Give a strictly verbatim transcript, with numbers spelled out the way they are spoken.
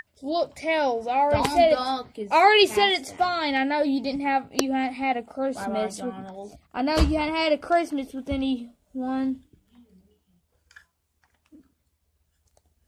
Look, Tails. I already Donald said Duck it. I already said it's fine. I know you didn't have. You hadn't had a Christmas. Bye bye, with, I know you hadn't had a Christmas with anyone.